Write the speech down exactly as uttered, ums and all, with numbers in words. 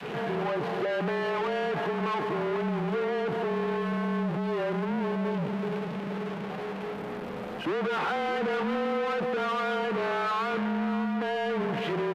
والسماوات مطويات بيمينه سبحانه وتعالى عما يشركون.